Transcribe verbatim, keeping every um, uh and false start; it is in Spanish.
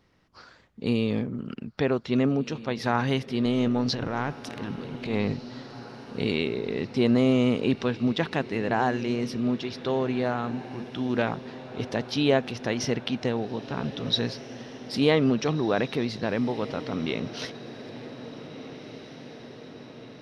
eh, pero tiene muchos paisajes, tiene Montserrat, el- que eh, tiene y pues muchas catedrales, mucha historia, cultura. Está Chía, que está ahí cerquita de Bogotá, entonces sí hay muchos lugares que visitar en Bogotá también.